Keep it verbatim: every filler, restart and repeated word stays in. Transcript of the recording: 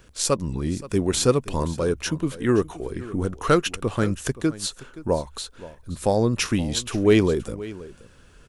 Suddenly they were set upon by a troop of Iroquois who had crouched behind thickets, rocks, and fallen trees to waylay them.